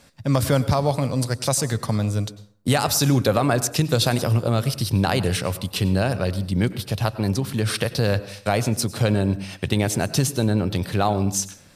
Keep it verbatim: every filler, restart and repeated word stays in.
immer für ein paar Wochen in unsere Klasse gekommen sind. Ja, absolut. Da war man als Kind wahrscheinlich auch noch immer richtig neidisch auf die Kinder, weil die die Möglichkeit hatten, in so viele Städte reisen zu können mit den ganzen Artistinnen und den Clowns.